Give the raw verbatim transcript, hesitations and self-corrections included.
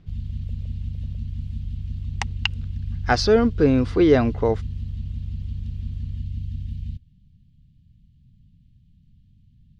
Asɔre mpanyinfo yɛ nkorɔfo.